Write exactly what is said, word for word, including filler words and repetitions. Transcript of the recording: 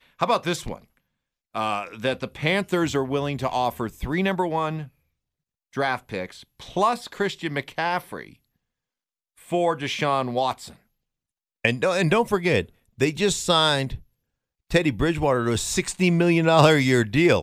How about this one? Uh, that the Panthers are willing to offer three number one draft picks plus Christian McCaffrey for Deshaun Watson. And, and don't forget, they just signed Teddy Bridgewater to a sixty million dollars a year deal.